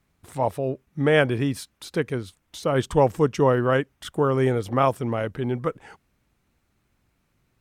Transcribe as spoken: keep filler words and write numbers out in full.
Fuffle. Man, did he stick his size twelve FootJoy right squarely in his mouth, in my opinion. But